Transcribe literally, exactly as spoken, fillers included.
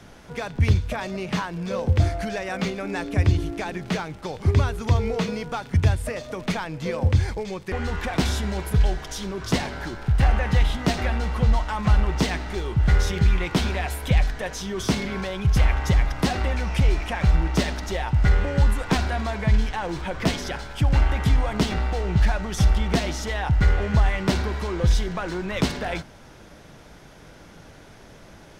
が敏感に反応、暗闇の中に光る頑固、まずは門に爆弾セット完了。表の隠し持つお口のジャック、ただじゃ開かぬこの天のジャック、しびれ切らす客たちを尻目に着々立てる計画むちゃくちゃ、坊主頭が似合う破壊者、標的は日本株式会社、お前の心縛るネクタイ